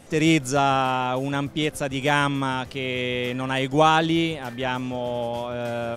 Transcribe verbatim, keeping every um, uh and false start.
Caratterizza un'ampiezza di gamma che non ha eguali, abbiamo eh,